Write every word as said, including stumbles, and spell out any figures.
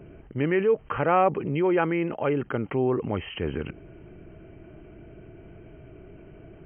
مےٚ میلیو خراب نیویامین آیل کنٹرول مویسچرایزر.